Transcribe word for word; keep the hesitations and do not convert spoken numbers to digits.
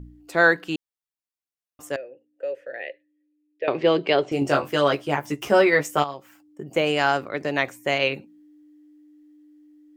turkey. So go for it. Don't feel guilty and don't feel like you have to kill yourself the day of or the next day.